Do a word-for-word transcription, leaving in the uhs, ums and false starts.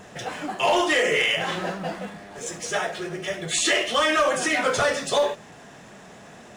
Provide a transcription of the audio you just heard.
Oh dear! That's exactly the kind of shit line I would say if I tried to talk.